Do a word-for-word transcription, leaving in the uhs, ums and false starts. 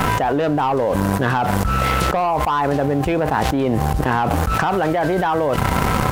จะเริ่มดาวน์โหลดนะครับก็ไฟล์มันจะเป็นชื่อภาษาจีนนะครับครับหลังจากที่ดาวน์โหลด